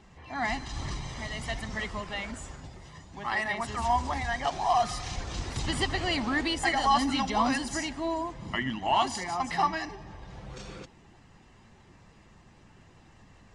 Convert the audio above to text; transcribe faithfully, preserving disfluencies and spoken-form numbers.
All right. I mean, they said some pretty cool things. With Ryan, I went the wrong way and I got lost. Specifically, Ruby said that Lindsay Jones woods. is pretty cool. Are you lost? Awesome. I'm coming.